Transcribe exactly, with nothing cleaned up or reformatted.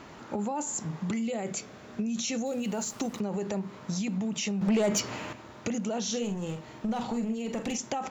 У вас, блядь, ничего не доступно в этом ебучем, блядь, предложении. Нахуй мне эта приставка